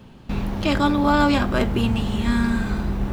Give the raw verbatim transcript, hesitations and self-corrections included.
แกก็รู้ว่าเราอยากไปปีนี้อ่ะ